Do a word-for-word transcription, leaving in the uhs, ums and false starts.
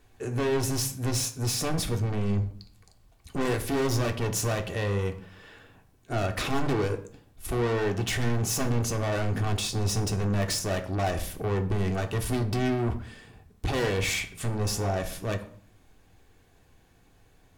there's this this this sense with me where it feels like it's like a uh, conduit for the transcendence of our own consciousness into the next like life or being. Like if we do perish from this life, like